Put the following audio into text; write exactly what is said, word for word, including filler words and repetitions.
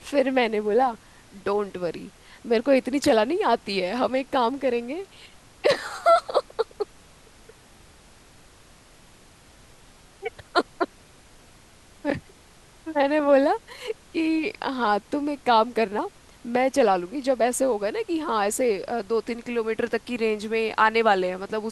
फिर मैंने बोला डोंट वरी, मेरे को इतनी चलानी आती है, हम एक काम करेंगे। मैंने बोला कि हाँ तुम एक काम करना, मैं चला लूंगी, जब ऐसे होगा ना कि हाँ ऐसे अ, दो तीन किलोमीटर तक की रेंज में आने वाले हैं, मतलब